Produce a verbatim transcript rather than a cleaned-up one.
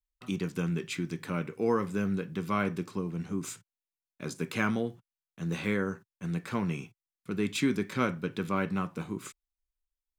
eat of them that chew the cud, or of them that divide the cloven hoof, as the camel, and the hare, and the coney, for they chew the cud, but divide not the hoof.